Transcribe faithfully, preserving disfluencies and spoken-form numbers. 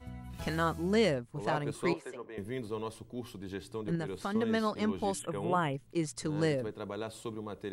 cannot live without increasing. And the fundamental impulse of life is to live.